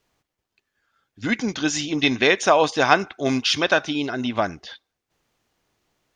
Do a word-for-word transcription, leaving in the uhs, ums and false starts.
Wütend riss ich ihm den Wälzer aus der Hand und schmetterte ihn an die Wand.